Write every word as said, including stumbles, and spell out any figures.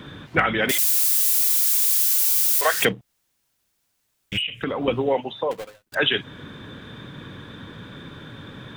نعم يعني مركب. الشق الأول هو مصادرة يعني أجل